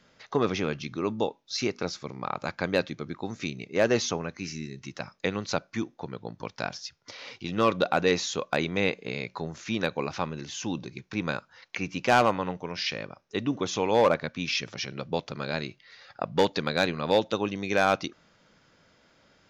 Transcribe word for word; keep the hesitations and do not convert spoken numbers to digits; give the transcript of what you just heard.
Come faceva Gigalobot, si è trasformata, ha cambiato i propri confini e adesso ha una crisi di identità e non sa più come comportarsi. Il Nord adesso, ahimè, eh, confina con la fame del Sud, che prima criticava ma non conosceva, e dunque solo ora capisce, facendo a botte magari, a botte magari una volta con gli immigrati,